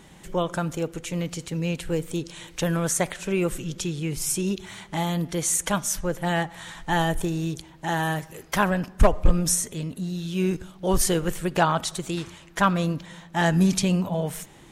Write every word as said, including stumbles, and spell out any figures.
Welcome the opportunity to meet with the General Secretary of E T U C and discuss with her uh, the uh, current problems in E U, also with regard to the coming uh, meeting of